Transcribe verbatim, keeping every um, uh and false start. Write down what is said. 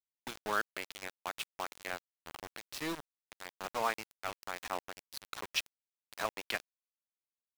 we weren't making as much money as we were hoping to. And I thought, oh, I need outside help. I need some coaching to help me get